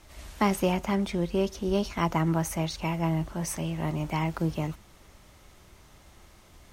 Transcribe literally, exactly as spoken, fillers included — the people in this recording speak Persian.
وضعیتم جوریه که یک قدم با سرچ کردن پست ایرانی در گوگل